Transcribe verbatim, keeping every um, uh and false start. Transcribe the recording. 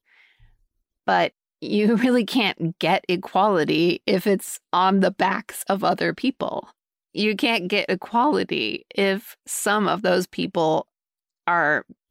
But you really can't get equality if it's on the backs of other people. You can't get equality if some of those people are